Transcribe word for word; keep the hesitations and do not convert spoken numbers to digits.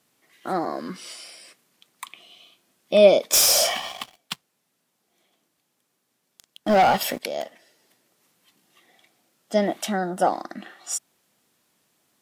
um, it, oh, I forget. Then it turns on.